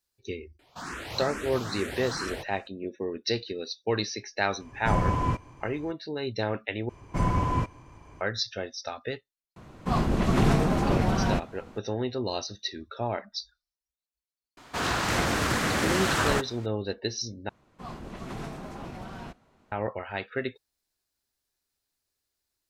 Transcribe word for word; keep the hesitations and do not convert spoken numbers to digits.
game. Dark Lord of the Abyss is attacking you for a ridiculous forty-six thousand power. Are you going to lay down anywhere cards to try to stop it? Going to stop it with only the loss of two cards. Many players will know that this is not power or high critical